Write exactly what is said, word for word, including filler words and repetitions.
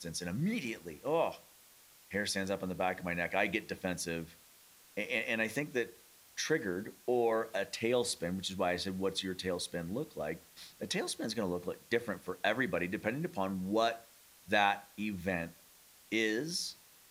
and immediately, oh, hair stands up on the back of my neck. I get defensive. And, and I think that triggered, or a tailspin, which is why I said, what's your tailspin look like? A tailspin is going to look like different for everybody, depending upon what that event is